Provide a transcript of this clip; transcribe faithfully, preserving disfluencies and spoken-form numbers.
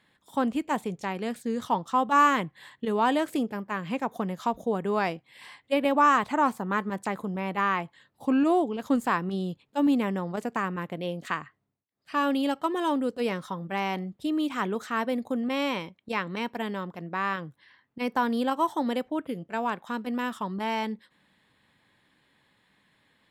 คนที่ตัดสินใจเลือกซื้อของเข้าบ้านหรือว่าเลือกสิ่งต่างๆให้กับคนในครอบครัวด้วยเรียกได้ว่าถ้าเราสามารถมัดใจคุณแม่ได้คุณลูกและคุณสามีก็มีแนวโน้มว่าจะตามมากันเองค่ะคราวนี้เราก็มาลองดูตัวอย่างของแบรนด์ที่มีฐานลูกค้าเป็นคุณแม่อย่างแม่ประนอมกันบ้างในตอนนี้เราก็คงไม่ได้พูดถึงประวัติความเป็นมาของแบรนด์